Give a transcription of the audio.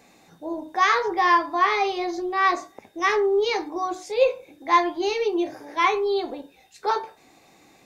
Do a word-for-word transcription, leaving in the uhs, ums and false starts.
Указ Гава из нас, нам не гуши, Гав Емени хранимый, чтоб